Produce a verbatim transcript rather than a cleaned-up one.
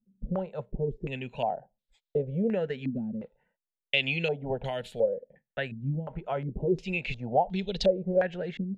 point of posting a new car? If you know that you got it and you know you worked hard for it, like you want, are you posting it because you want people to tell you congratulations,